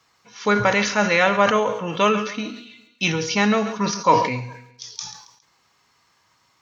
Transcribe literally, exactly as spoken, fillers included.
Fue pareja de Álvaro Rudolphy y Luciano Cruz Coke.